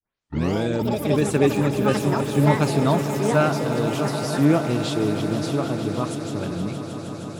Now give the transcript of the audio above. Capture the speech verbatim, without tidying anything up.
Ouais, eh beh, ça va être une occupation absolument passionnante, ça, heu, j'en suis sûr et j'ai j'ai bien sûr hâte de voir ce que ça va donner.